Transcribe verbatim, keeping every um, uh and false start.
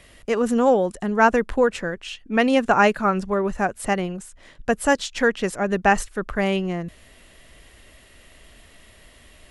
It was an old and rather poor church. Many of the icons were without settings, but such churches are the best for praying in.